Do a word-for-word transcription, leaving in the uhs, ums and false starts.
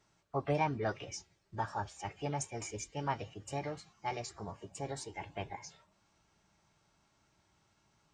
Opera en bloques, bajo abstracciones del sistema de ficheros tales como ficheros y carpetas.